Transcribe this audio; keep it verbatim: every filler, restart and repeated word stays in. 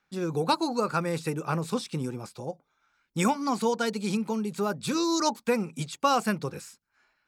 じゅうごカ国が加盟しているあの組織によりますと、日本の相対的貧困率は じゅうろくてんいちパーセント です。